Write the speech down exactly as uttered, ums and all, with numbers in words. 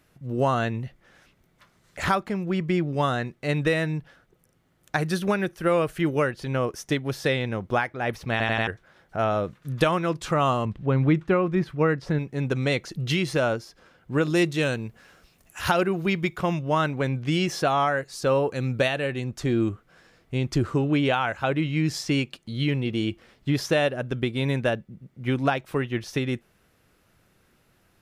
one? How can we be one? And then I just want to throw a few words. You know, Steve was saying, you know, Black Lives Matter, uh, Donald Trump. When we throw these words in, in the mix, Jesus, religion, how do we become one when these are so embedded into into who we are? How do you seek unity? You said at the beginning that you'd like for your city